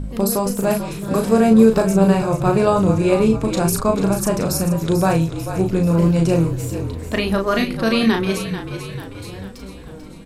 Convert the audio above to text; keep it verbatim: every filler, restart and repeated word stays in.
v posolstve k otvoreniu tzv. Pavilónu viery počas cé ó pé dvadsaťosem v Dubaji v uplynulú nedeľu. Príhovor, ktorý na mieste